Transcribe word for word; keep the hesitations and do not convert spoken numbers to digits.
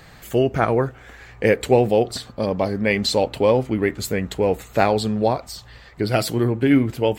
full power at twelve volts uh, by the name Salt twelve. We rate this thing twelve thousand watts because that's what it'll do. twelve